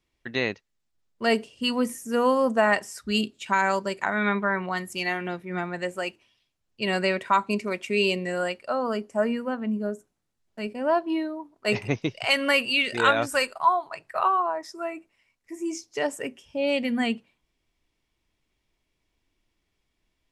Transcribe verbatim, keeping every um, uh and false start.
Or did. Like he was still that sweet child. Like I remember in one scene, I don't know if you remember this, like, you know, they were talking to a tree and they're like, "Oh, like tell you love," and he goes, like, "I love you." Like and like you I'm Yeah. just like, "Oh my gosh," like because he's just a kid and like